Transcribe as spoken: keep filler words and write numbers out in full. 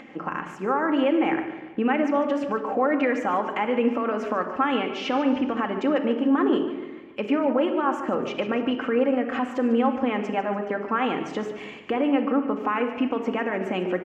class. You're already in there. You might as well just record yourself editing photos for a client, showing people how to do it, making money. If you're a weight loss coach, it might be creating a custom meal plan together with your clients, just getting a group of five people together and saying, for